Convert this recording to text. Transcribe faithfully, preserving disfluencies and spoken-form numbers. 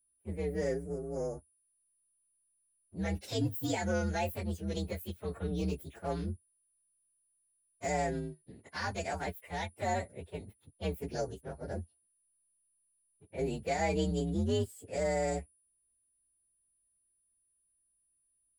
so, so. Man kennt sie, aber man weiß halt nicht unbedingt, dass sie von Community kommen. Ähm, Abed auch als Charakter, kenn, kennst du glaube ich noch, oder? Also da, den, den liebe ich, äh,